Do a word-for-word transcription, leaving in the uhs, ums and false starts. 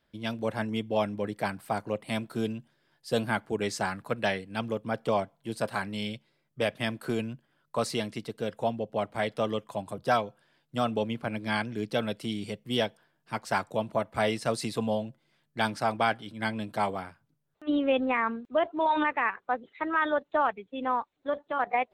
ยังบ่ทันมีบอนบริการฝากรถแฮมคืนซึ่งหากผู้โดยสารคนใดนํารถมาจอดอยู่สถานีแบบแฮมคืนก็เสี่ยงที่จะเกิดความบ่ปลอดภัยต่อรถของเขาเจ้าย้อนบ่มีพนักงานหรือเจ้าหน้าที่เฮ็ดเวียกรักษาความปลอดภัยยี่สิบสี่ชั่วโมงดังสร้างบ้านอีกนางหนึ่งกล่าวว่ามีเวรยามเบิดโมงแล้วก็คันว่ารถจอดจังซี่เนาะรถจอดได้